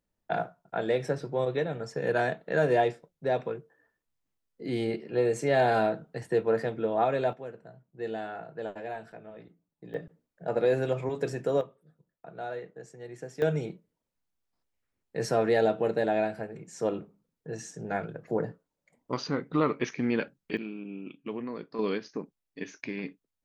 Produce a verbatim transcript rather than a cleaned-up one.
a Alexa, supongo que era, no sé, era, era de iPhone, de Apple. Y le decía, este, por ejemplo, abre la puerta de la, de la granja, ¿no? Y, y le- a través de los routers y todo, hablaba de, de señalización y eso abría la puerta de la granja y solo. Es una locura. O sea, claro, es que mira, el, lo bueno de todo esto es que